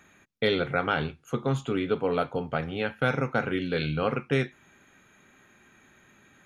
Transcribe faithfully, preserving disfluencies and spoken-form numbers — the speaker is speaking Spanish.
El ramal fue construido por la Compañía Ferrocarril del Norte.